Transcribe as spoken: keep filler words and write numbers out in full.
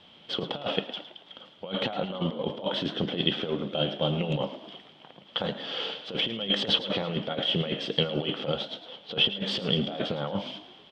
So perfect. Work out a number of boxes completely filled with bags by Norma. Okay, so if she makes, let's work out how many bags she makes in a week first. So she makes seventeen bags an hour.